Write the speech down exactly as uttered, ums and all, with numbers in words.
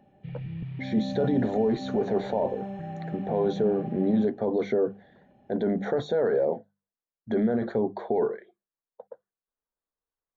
She studied voice with her father, composer, music publisher, and impresario Domenico Corri.